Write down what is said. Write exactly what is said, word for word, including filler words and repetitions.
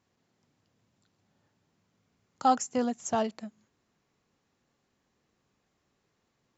как сделать сальто